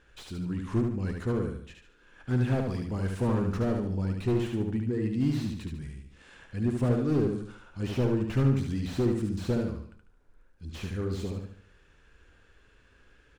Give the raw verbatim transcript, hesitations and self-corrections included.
and recruit my courage, and haply by foreign travel my case will be made easy to me, and if I live, I shall return to thee safe and sound. And Scheherazade